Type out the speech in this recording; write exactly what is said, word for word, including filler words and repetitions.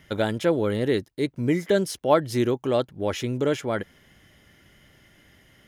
नगांच्या वळेरेंत एक Milton Spotzero cloth washing brush वाडय.